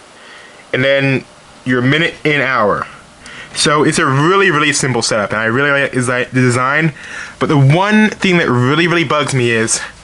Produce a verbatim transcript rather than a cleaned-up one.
and then your minute and hour. So it's a really, really simple setup, and I really like the design. But the one thing that really, really bugs me is